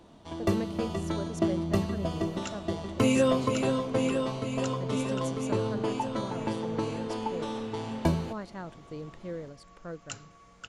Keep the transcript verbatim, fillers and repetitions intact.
But the Macades is what he spent their honeymoon in travelling to. A distance of some hundreds of miles from the nearest port, quite out of the imperialist program.